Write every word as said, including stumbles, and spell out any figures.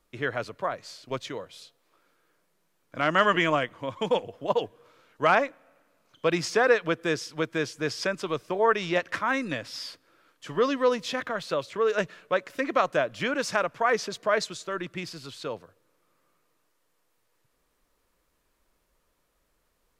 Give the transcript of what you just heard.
here has a price. What's yours? And I remember being like, whoa, whoa, right? But he said it with this with this, this sense of authority yet kindness to really, really check ourselves. To really, like, like, think about that. Judas had a price. His price was thirty pieces of silver.